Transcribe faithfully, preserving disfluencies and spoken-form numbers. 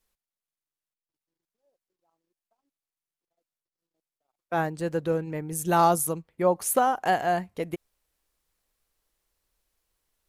Bence de dönmemiz lazım. Yoksa ı-ı,